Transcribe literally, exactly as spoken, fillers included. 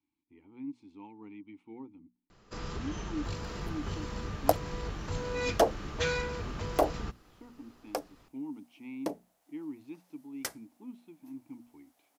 The evidence is already before them. Circumstances form a chain irresistibly conclusive and complete.